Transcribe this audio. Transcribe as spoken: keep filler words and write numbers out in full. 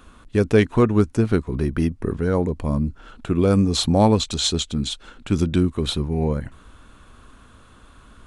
Yet they could with difficulty be prevailed upon to lend the smallest assistance to the Duke of Savoy.